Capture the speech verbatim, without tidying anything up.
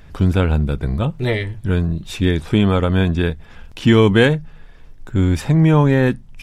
분사를 한다든가 네. 이런 식의 소위 말하면 이제 기업의 그 생명의